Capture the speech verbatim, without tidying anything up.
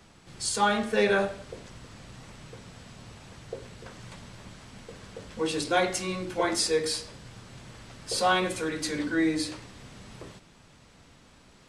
sine theta, which is nineteen point six sine of thirty-two degrees,